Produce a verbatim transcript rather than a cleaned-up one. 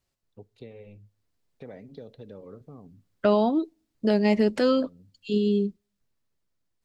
Ok, cái bản cho thuê đồ đó phải không? Đúng. Rồi ngày thứ tư Ừ. thì